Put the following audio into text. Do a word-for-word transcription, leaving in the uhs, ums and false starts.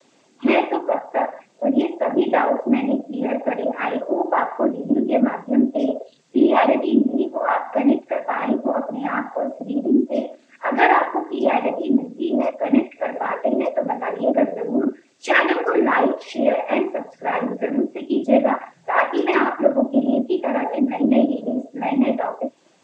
मैं तो डॉक्टर और ये सभी डाउट्स मैंने क्लियर करे। आई होप आपको रीडिंग के माध्यम से पीआईडी मेरी को आप कनेक्ट कर पाए तो अपने आप को रीडिंग से। अगर आपको पीआईडी मिलती है, कनेक्ट कर पाते हैं तो बताइएगा जरूर। चैनल को लाइक शेयर एंड सब्सक्राइब जरूर से कीजिएगा ताकि मैं आप लोगों के लिए इसी तरह के नए नए रीडिंग्स नए नए टॉपिक